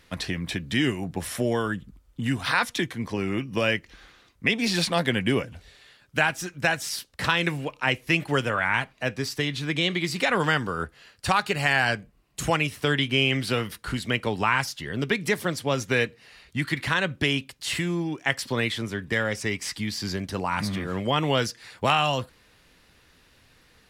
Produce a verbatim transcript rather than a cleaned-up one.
want him to do before you have to conclude, like, maybe he's just not going to do it. That's that's kind of, I think, where they're at at this stage of the game, because you got to remember, Tocchet had twenty, thirty games of Kuzmenko last year, and the big difference was that you could kind of bake two explanations, or dare I say excuses, into last mm. year. And one was, well,